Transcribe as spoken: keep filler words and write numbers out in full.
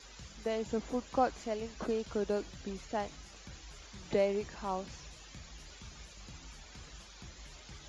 There is a food court selling Kuih Kodok beside Derrick's house.